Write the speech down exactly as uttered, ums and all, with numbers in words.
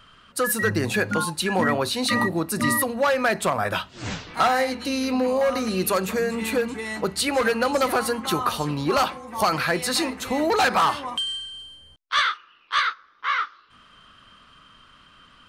这次的点券都是积木人我辛辛苦苦自己送外卖赚来的。I D 魔力转圈圈，我积木人能不能翻身就靠你了！幻海之心出来吧！